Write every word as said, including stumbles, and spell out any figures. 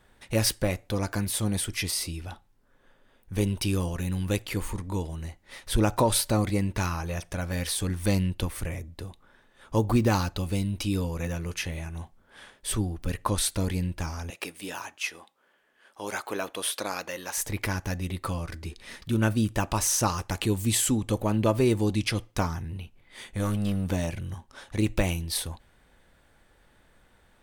e aspetto la canzone successiva. Venti ore in un vecchio furgone, sulla costa orientale attraverso il vento freddo. Ho guidato venti ore dall'oceano, su per costa orientale che viaggio. Ora quell'autostrada è lastricata di ricordi, di una vita passata che ho vissuto quando avevo diciotto anni, e ogni inverno ripenso